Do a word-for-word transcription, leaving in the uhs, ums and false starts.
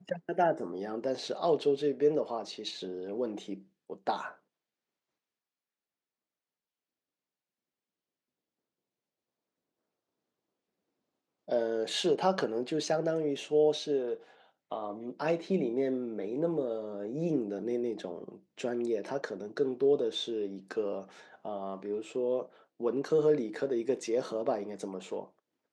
加拿大怎么样？但是澳洲这边的话，其实问题不大。呃，是，它可能就相当于说是，嗯，I T 里面没那么硬的那那种专业，它可能更多的是一个，呃，比如说文科和理科的一个结合吧，应该这么说。